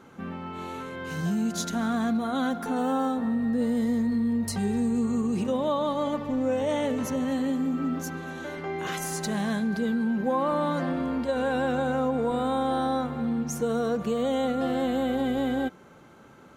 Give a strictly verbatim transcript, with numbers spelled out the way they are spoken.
Each time I come into your presence, I stand in wonder once again.